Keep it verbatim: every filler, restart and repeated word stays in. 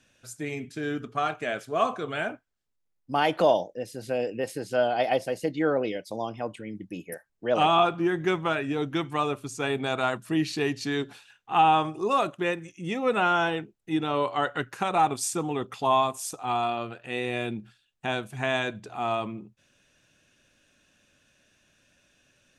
Epstein to the podcast. Welcome, man. Michael, this is a, this is a, as I said to you earlier, it's a long held dream to be here. Really. Uh, you're good, brother. You're a good brother for saying that. I appreciate you. Um, look, man, you and I, you know, are, are cut out of similar cloths, uh, and have had, um,